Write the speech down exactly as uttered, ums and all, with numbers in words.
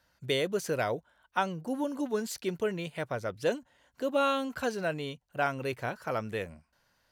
बे बोसोराव आं गुबुन-गुबुन स्किमफोरनि हेफाजाबजों गोबां खाजोनानि रां रैखा खालामदों।